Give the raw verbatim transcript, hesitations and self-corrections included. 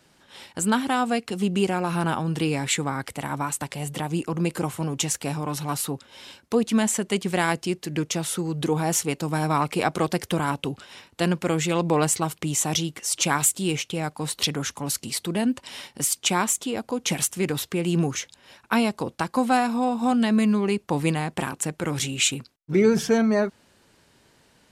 Z nahrávek vybírala Hana Ondryjášová, která vás také zdraví od mikrofonu Českého rozhlasu. Pojďme se teď vrátit do časů druhé světové války a protektorátu. Ten prožil Boleslav Písařík z části ještě jako středoškolský student, z části jako čerstvě dospělý muž. A jako takového ho neminuli povinné práce pro říši. Byl jsem jak